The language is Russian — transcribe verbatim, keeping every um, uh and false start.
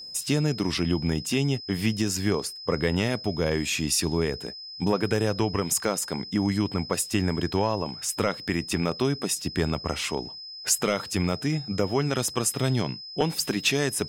Стены дружелюбной тени в виде звезд, прогоняя пугающие силуэты. Благодаря добрым сказкам и уютным постельным ритуалам страх перед темнотой постепенно прошел. Страх темноты довольно распространен. Он встречается